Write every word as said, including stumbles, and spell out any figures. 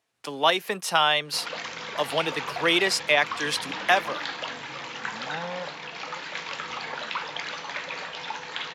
the life and times of one of the greatest actors to ever